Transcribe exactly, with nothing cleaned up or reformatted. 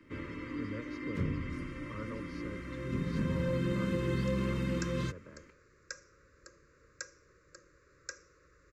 The next day, Arnold set two small fires in Quebec.